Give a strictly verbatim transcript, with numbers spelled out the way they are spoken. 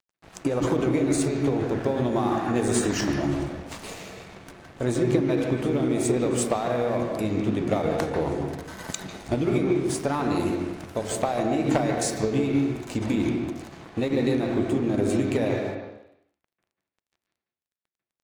je lahko drugje na svetu popolnoma nezaslišano. Razlike med kulturami seveda obstajajo in tudi pravijo tako. Na drugi strani pa obstaja nekaj stvari, ki bi, ne glede na kulturne razlike,